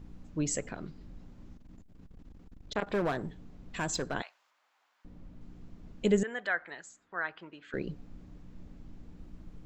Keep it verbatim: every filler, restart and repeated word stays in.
we succumb. Chapter one, Passerby. It is in the darkness where I can be free.